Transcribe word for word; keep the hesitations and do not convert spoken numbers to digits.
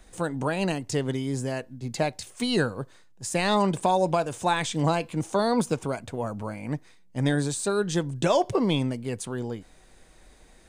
different brain activities that detect fear. The sound followed by the flashing light confirms the threat to our brain, and there's a surge of dopamine that gets released.